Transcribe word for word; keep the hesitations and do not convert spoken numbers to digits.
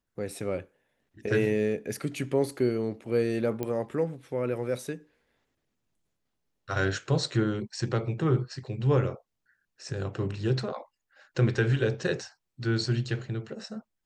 Ouais, c'est vrai. Et t'as vu? Et est-ce que tu penses qu'on pourrait élaborer un plan pour pouvoir les renverser? Euh, je pense que c'est pas qu'on peut, c'est qu'on doit là. C'est un peu obligatoire. Attends, mais t'as vu la tête de celui qui a pris nos places, là?